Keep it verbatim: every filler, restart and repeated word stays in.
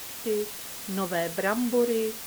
nové brambory,